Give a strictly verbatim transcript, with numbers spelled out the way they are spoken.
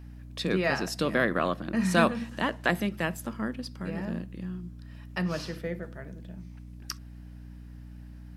too, because yeah, it's still yeah. very relevant. So that I think that's the hardest part yeah. of it. Yeah. And what's your favorite part of the job?